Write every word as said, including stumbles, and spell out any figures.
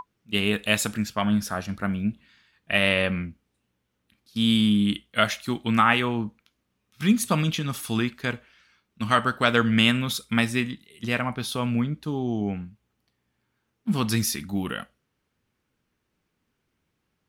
e aí essa é a principal mensagem pra mim, é que eu acho que o, o Niall, principalmente no Flickr, no Harperqueather menos, mas ele, ele era uma pessoa muito, não vou dizer insegura,